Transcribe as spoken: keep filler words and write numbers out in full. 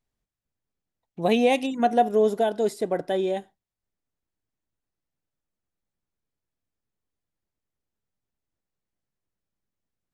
वही है कि मतलब रोजगार तो इससे बढ़ता ही है।